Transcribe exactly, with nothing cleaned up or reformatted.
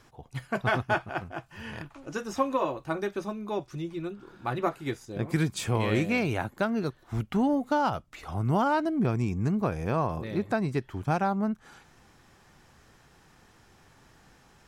좋고. 어쨌든 선거, 당대표 선거 분위기는 많이 바뀌겠어요. 그렇죠. 예. 이게 약간 그러니까 구도가 변화하는 면이 있는 거예요. 네. 일단 이제 두 사람은